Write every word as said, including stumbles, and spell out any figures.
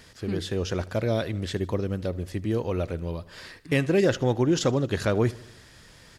C B S mm. o se las carga inmisericordiamente al principio o las renueva. Entre ellas, como curiosa, bueno, que Huawei